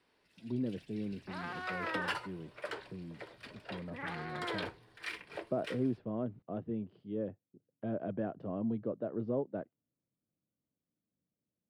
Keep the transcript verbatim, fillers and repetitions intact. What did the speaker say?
we never see anything that goes on, do we? Before nothing really. But he was fine. I think, yeah, uh, about time we got that result. That